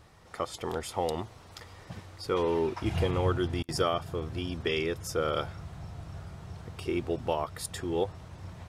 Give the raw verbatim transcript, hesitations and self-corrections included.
customer's home. So you can order these off of eBay. It's a, a cable box tool.